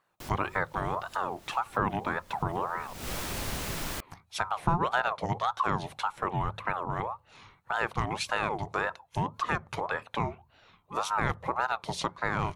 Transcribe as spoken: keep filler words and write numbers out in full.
for the airborne out to Ferdinand Turner. So before we get into the details of Ferdinand Turner, we have to understand that the tape connector was not permitted to supply